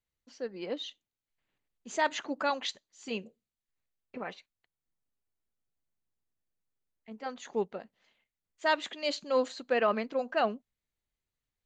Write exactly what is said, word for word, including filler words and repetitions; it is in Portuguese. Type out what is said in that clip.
Sabias? E sabes que o cão que está. Sim, eu acho. Então, desculpa. Sabes que neste novo Super-Homem entrou um cão?